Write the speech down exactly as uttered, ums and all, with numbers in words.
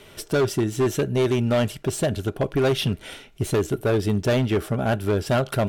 Doses is at nearly ninety percent of the population. He says that those in danger from adverse outcomes